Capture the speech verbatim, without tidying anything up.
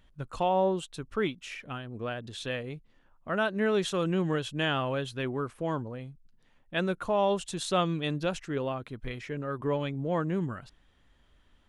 The calls to preach, I am glad to say, are not nearly so numerous now as they were formerly, and the calls to some industrial occupation are growing more numerous.